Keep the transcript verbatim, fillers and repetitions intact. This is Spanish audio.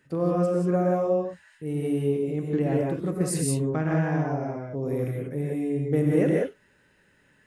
tú has logrado eh, emplear tu profesión para poder eh, vender.